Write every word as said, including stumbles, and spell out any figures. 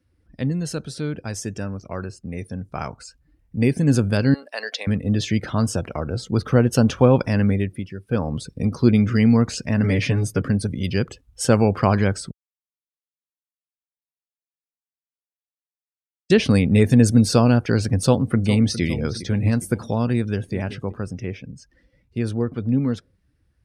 And in this episode, I sit down with artist Nathan Fowkes. Nathan is a veteran entertainment industry concept artist with credits on twelve animated feature films, including DreamWorks Animation's The Prince of Egypt, several projects. Additionally, Nathan has been sought after as a consultant for game studios to enhance the quality of their theatrical presentations. He has worked with numerous